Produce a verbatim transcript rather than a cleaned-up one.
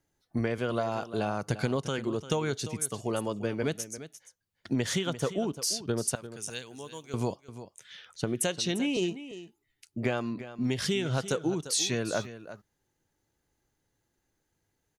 מעבר לתקנות הרגולטוריות שתצטרכו לעמוד בהן, באמת מחיר הטעות במצב כזה הוא מאוד מאוד גבוה. עכשיו מצד שני, גם מחיר הטעות של